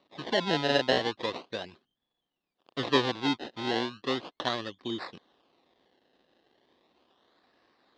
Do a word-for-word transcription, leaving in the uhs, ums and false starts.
Said me more about it just then, as they had reached the old ghost town of Gleason.